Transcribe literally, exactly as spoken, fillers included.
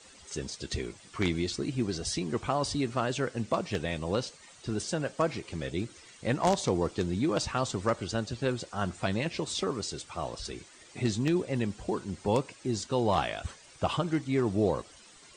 Institute. Previously, he was a senior policy advisor and budget analyst to the Senate Budget Committee and also worked in the U S House of Representatives on financial services policy. His new and important book is Goliath, The Hundred-Year War,